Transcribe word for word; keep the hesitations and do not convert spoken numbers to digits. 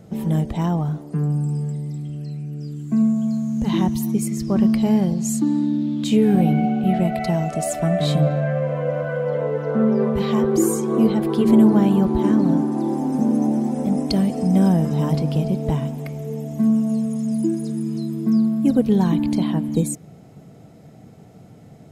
of no power. Perhaps this is what occurs during erectile dysfunction. Perhaps you have given away your power and don't know how to get it back. You would like to have this